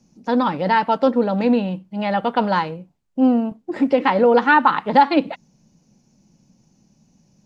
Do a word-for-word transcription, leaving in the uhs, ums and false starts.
สักหน่อยก็ได้เพราะต้นทุนเราไม่มียังไงเราก็กำไรอืมจะขายโลละห้าบาทก็ได้